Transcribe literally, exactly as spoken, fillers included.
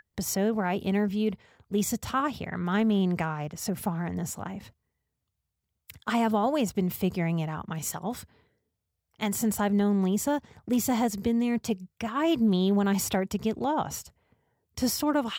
episode where I interviewed Lisa Tahir, my main guide so far in this life. I have always been figuring it out myself. And since I've known Lisa, Lisa has been there to guide me when I start to get lost, to sort of